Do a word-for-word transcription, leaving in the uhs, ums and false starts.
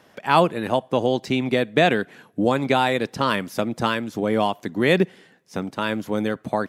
out and help the whole team get better, one guy at a time, sometimes way off the grid, sometimes when they're parked